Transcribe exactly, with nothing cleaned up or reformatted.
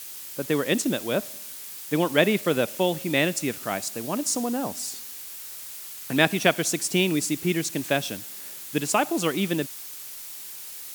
that they were intimate with. They weren't ready for the full humanity of Christ. They wanted someone else. In Matthew chapter sixteen, we see Peter's confession. The disciples are even